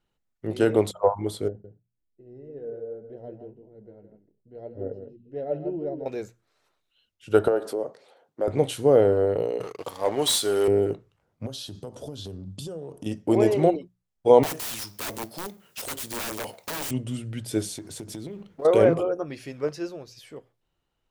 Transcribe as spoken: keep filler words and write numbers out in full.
Ok, Et, Gonzalo Ramos, ouais. et euh, Beraldo. Ouais, Beraldo. Beraldo, Ouais, ouais. qui... Beraldo ou Hernandez. Je suis d'accord avec toi. Maintenant, tu vois, euh, Ramos, euh, moi, je sais pas pourquoi j'aime bien. Et honnêtement, Ouais, pour un mec qui joue pas beaucoup, je crois qu'il doit avoir onze ou douze buts cette, cette saison. C'est ouais, quand ouais, même bien. ouais, non, mais il fait une bonne saison, c'est sûr.